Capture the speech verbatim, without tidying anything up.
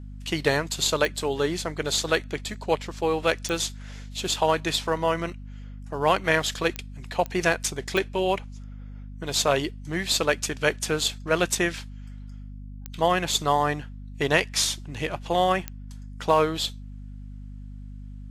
key down to select all these. I'm going to select the two quatrefoil vectors. Let's just hide this for a moment. A right mouse click and copy that to the clipboard. I'm going to say move selected vectors relative minus nine in X and hit apply, close.